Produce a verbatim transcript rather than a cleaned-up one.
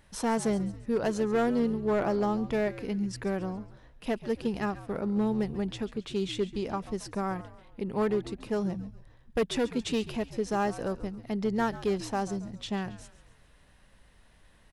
Sazin, who as a ronin wore a long dirk in his girdle, kept looking out for a moment when Chokichi should be off his guard in order to kill him, but Chokichi kept his eyes open and did not give Sazin a chance.